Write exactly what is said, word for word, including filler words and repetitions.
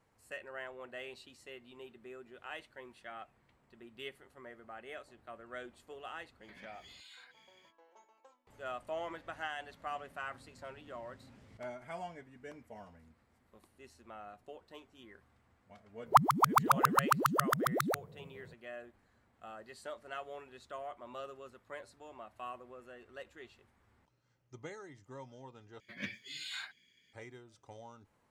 sitting around one day and she said, you need to build your ice cream shop to be different from everybody else because the road's full of ice cream shops. The farm is behind us, probably five or six hundred yards. Uh, how long have you been farming? Well, this is my fourteenth year. What? what I started raising strawberries fourteen years ago. Uh, just something I wanted to start. My mother was a principal. My father was an electrician. The berries grow more than just potatoes, corn.